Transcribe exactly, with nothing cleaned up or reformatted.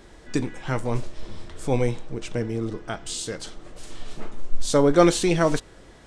didn't have one for me, which made me a little upset. So we're going to see how this